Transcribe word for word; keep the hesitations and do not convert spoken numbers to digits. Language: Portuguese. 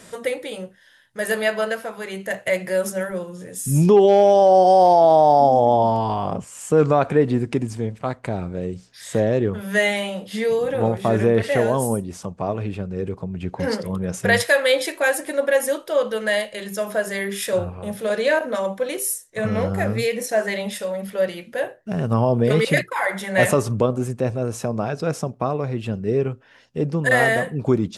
um tempinho. Mas a minha banda favorita é Guns N' Roses. Nossa, eu não acredito que eles vêm pra cá, velho. Sério? Vem, juro, Vão juro fazer por show Deus. aonde? São Paulo, Rio de Janeiro, como de costume, assim? Praticamente quase que no Brasil todo, né? Eles vão fazer show em Aham. Florianópolis. Eu nunca vi Aham. eles fazerem show em Floripa, É, que eu me normalmente recorde, né? essas bandas internacionais ou é São Paulo ou Rio de Janeiro, e do nada É. um Curitiba.